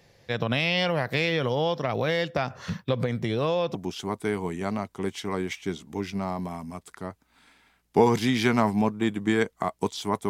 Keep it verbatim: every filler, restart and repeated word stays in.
reggaetoneros, aquello, lo otro, la vuelta, los veintidós. Svatého Jana klečela ještě zbožná má matka, pohřížena v modlitbě a od svatého